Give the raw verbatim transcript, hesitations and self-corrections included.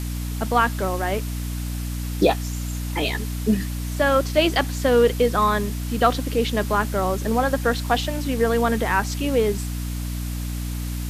a black girl, right? Yes, I am. So today's episode is on the adultification of black girls, and one of the first questions we really wanted to ask you is,